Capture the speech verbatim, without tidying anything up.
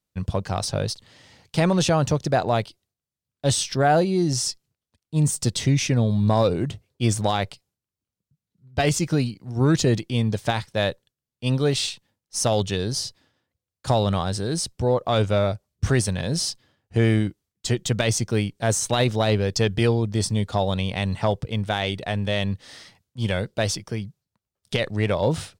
and podcast host, came on the show and talked about like Australia's institutional mode is like basically rooted in the fact that English soldiers, colonizers, brought over prisoners who to, to basically as slave labor to build this new colony and help invade and then, you know, basically get rid of